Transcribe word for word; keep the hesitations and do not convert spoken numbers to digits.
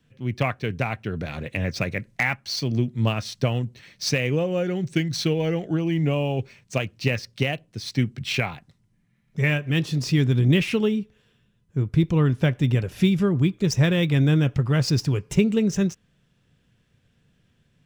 We talked to a doctor about it, and it's like an absolute must. Don't say, well, I don't think so. I don't really know. It's like, just get the stupid shot. Yeah, it mentions here that initially people are infected get a fever, weakness, headache, and then that progresses to a tingling sensation.